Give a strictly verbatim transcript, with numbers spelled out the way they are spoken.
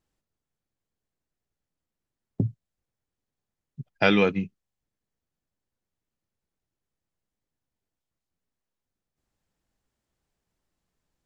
حلوة دي.